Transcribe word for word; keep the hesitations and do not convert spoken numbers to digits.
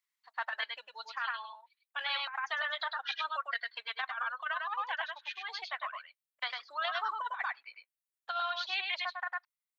তাদেরকে বোঝানো, মানে বাচ্চারা যেটা সবসময় করতে থাকে, যেটা বারণ করা হয় তারা সবসময় সেটা করে, স্কুলে হোক বা বাড়িতে। তো সেই প্রেশারটা